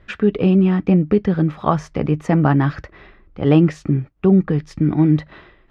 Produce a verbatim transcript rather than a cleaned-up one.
spürt Enya den bitteren Frost der Dezembernacht, der längsten, dunkelsten und